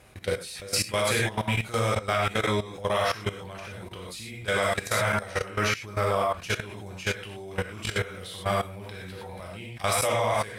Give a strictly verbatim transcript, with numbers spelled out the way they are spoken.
Situația economică la nivelul orașului o cunoaștem cu toții, de la înghețarea angajărilor și până la încetul cu încetul reducere de personal în multe dintre companii. Asta va afecta